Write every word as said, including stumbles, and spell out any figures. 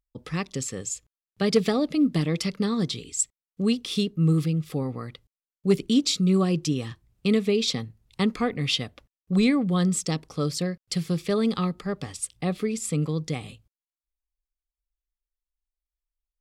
practices. By developing better technologies, we keep moving forward. With each new idea, innovation, and partnership, we're one step closer to fulfilling our purpose every single day.